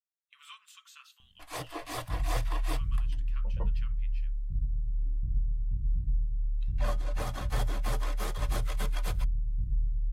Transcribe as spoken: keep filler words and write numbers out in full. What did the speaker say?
He was unsuccessful, unfortunately, never managed to capture the championship.